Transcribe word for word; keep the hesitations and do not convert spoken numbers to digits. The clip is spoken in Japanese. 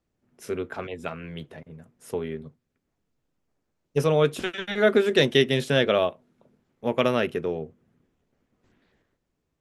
鶴亀山みたいな、そういうの。で、その俺中学受験経験してないからわからないけど、